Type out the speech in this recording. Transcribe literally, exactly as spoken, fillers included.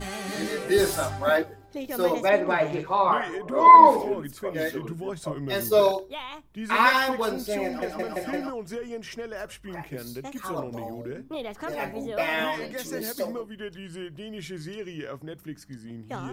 You did something, right? So that's why it hit hard. Oh, okay. And so I wasn't saying Filme und Serien schneller abspielen können. Das gibt's doch noch nicht, oder? Nee, das kommt ja wieso. Gestern habe ich mal wieder diese dänische Serie auf Netflix gesehen.